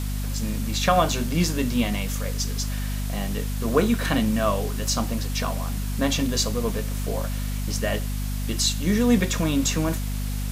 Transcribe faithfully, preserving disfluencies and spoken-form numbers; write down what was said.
These choans are, these are the D N A phrases. And the way you kind of know that something's a choan, mentioned this a little bit before, is that it's usually between two and